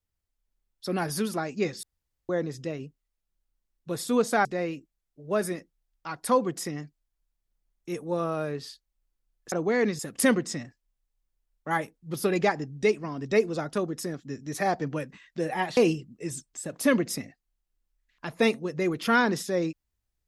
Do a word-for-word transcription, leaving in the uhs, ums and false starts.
So now Zeus like, yes, Awareness Day, but Suicide Day wasn't October tenth. It was Awareness September tenth, right? But so they got the date wrong. The date was October tenth that this happened, but the actual day is September tenth. I think what they were trying to say